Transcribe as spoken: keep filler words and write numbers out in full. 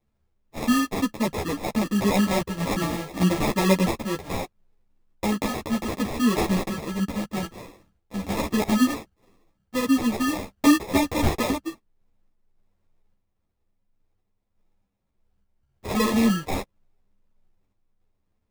Viel zu plötzlich hatten sie ein weiteres Mal an der Schwelle des Todes. Einfach dieses Gefühl konnte ich ihren Körper. Und das ihr Ende? Werden sie hier unflächer sterben? Florenz.